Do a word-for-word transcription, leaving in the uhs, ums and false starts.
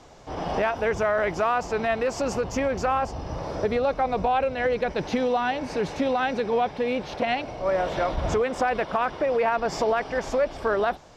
Yeah, there's our exhaust, and then this is the two exhausts. If you look on the bottom there, you got the two lines. There's two lines that go up to each tank. Oh yes, yep. So inside the cockpit, we have a selector switch for left